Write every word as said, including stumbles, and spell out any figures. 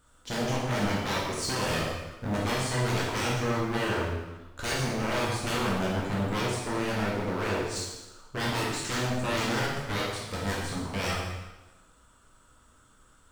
전족하는 Papasoya, and the house over the Conjurer Road, causing the Rob Snowden to become gracefully and over the race, while the extreme fine earth helps the handsome cloud.